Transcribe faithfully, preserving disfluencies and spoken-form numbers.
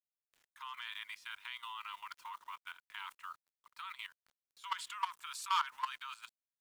comment, and he said, hang on, I want to talk about that after I'm done here. So I stood off to the side while he does this